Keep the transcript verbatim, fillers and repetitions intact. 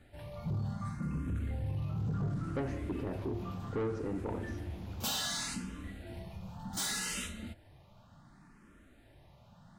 Best be careful, girls and boys.